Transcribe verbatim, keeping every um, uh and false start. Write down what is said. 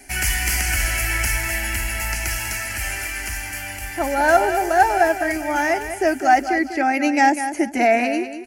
Hello, hello everyone. So glad you're joining us today.